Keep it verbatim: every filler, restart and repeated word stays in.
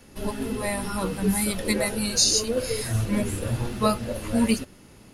ngo kuba yahabwa amahirwe na benshi mu bakurikira